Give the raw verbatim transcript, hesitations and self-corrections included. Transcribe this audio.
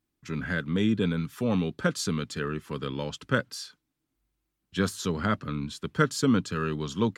children had made an informal pet cemetery for their lost pets. Just so happens the pet cemetery was located